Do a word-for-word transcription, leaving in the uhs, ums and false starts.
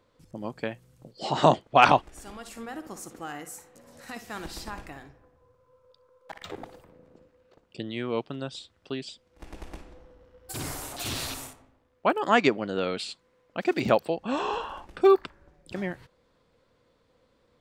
I'm okay. Wow, wow. So much for medical supplies. I found a shotgun. Can you open this, please? Why don't I get one of those? I could be helpful. Poop! Come here.